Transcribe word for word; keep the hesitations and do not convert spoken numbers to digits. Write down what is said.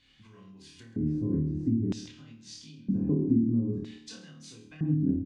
Brum was very sorry to see his kind scheme to help these lovers turn out so badly.